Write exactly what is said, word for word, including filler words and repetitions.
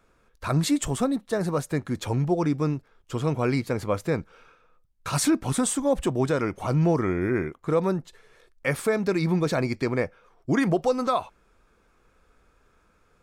당시 조선 입장에서 봤을 땐 그 정복을 입은 조선 관리 입장에서 봤을 땐 갓을 벗을 수가 없죠. 모자를, 관모를. 그러면 에프엠대로 입은 것이 아니기 때문에 우린 못 벗는다.